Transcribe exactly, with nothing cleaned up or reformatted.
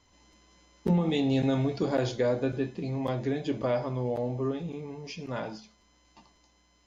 Uma menina muito rasgada detém uma grande barra no ombro em um ginásio.